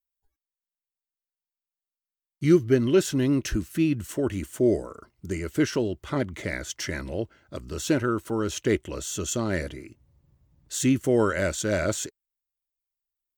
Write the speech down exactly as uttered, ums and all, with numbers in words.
You've been listening to Feed forty-four, the official podcast channel of the Center for a Stateless Society. C four S S